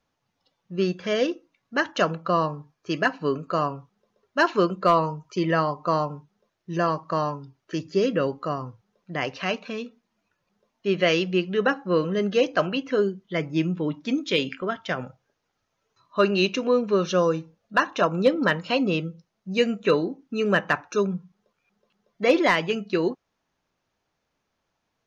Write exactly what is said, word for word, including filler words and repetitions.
Vì thế, bác Trọng còn thì bác Vượng còn, bác Vượng còn thì lò còn, lò còn thì chế độ còn, đại khái thế. Vì vậy, việc đưa bác Vượng lên ghế Tổng Bí thư là nhiệm vụ chính trị của bác Trọng. Hội nghị Trung ương vừa rồi, bác Trọng nhấn mạnh khái niệm dân chủ nhưng mà tập trung. Đấy là dân chủ